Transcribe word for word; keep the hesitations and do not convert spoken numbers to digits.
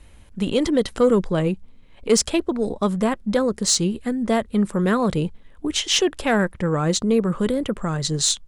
The intimate photoplay is capable of that delicacy and that informality which should characterize neighborhood enterprises.